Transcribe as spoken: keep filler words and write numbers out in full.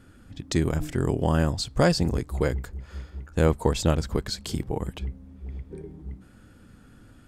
to do after a while. Surprisingly quick, though of course not as quick as a keyboard.